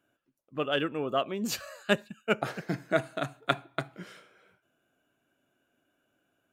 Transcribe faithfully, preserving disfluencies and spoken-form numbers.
but I don't know what that means.